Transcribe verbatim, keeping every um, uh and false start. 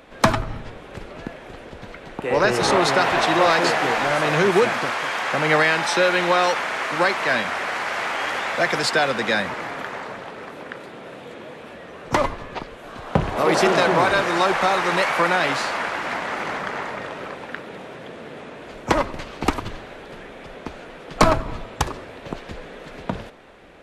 Well, that's the sort of stuff that she likes. I mean, who wouldn't? Coming around, serving well. Great game. Back at the start of the game. Oh, he's hit that right over the low part of the net for an ace.